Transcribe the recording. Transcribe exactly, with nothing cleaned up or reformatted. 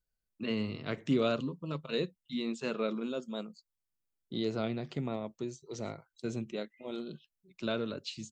eh, activarlo con la pared y encerrarlo en las manos. Y esa vaina quemaba, pues, o sea, se sentía como el, claro, la chispa